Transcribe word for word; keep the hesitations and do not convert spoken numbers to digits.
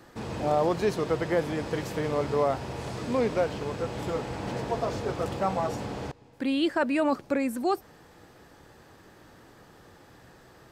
А вот здесь вот это газель тридцать три ноль два. Ну и дальше вот это все. Вот этот КАМАЗ. При их объемах производства